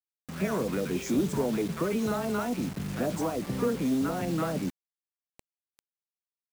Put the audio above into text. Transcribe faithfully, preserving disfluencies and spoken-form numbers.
pair of leather shoes for only thirty-nine ninety. That's right, thirty-nine ninety.